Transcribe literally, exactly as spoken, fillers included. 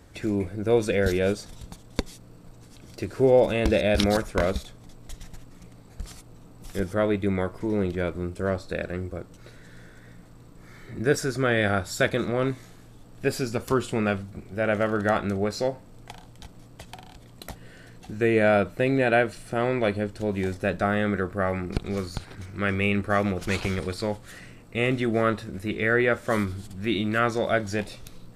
to those areas to cool and to add more thrust. It would probably do more cooling job than thrust adding, but this is my uh, second one. This is the first one I've, that I've ever gotten to whistle. The uh, thing that I've found, like I've told you, is that diameter problem was my main problem with making it whistle. And you want the area from the nozzle exit